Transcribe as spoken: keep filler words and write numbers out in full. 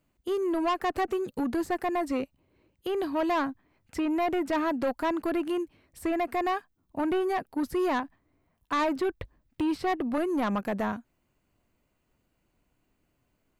ᱤᱧ ᱱᱚᱶᱟ ᱠᱟᱛᱷᱟ ᱛᱮᱧ ᱩᱫᱟᱹᱥ ᱟᱠᱟᱱᱟ ᱡᱮ ᱤᱧ ᱦᱚᱞᱟ ᱪᱮᱱᱱᱟᱭ ᱨᱮ ᱡᱟᱦᱟᱸ ᱫᱳᱠᱟᱱ ᱠᱚᱨᱮᱜᱤᱧ ᱥᱮᱱ ᱟᱠᱟᱱᱟ ᱚᱸᱰᱮ ᱤᱧᱟᱹᱜ ᱠᱩᱥᱤᱭᱟᱜ ᱟᱭᱡᱳᱰ ᱴᱤᱼᱥᱟᱨᱴ ᱵᱟᱹᱧ ᱧᱟᱢ ᱟᱠᱟᱫᱟ ᱾